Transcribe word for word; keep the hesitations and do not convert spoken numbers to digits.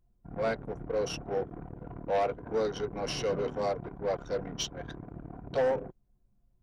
leków, proszków, o artykułach żywnościowych, o artykułach chemicznych. To